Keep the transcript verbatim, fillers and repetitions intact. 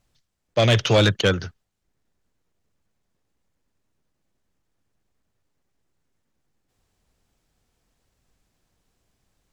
Bana hep tuvalet geldi.